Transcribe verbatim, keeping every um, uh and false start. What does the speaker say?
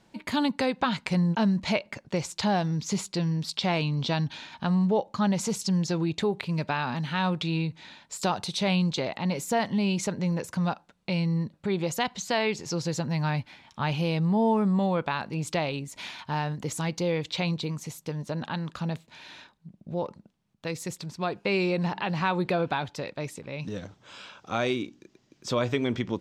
Kind of go back and unpick this term systems change and, and what kind of systems are we talking about and how do you start to change it? And it's certainly something that's come up in previous episodes. It's also something I, I hear more and more about these days, um, this idea of changing systems and, and kind of what those systems might be and, and how we go about it, basically. Yeah. I So I think when people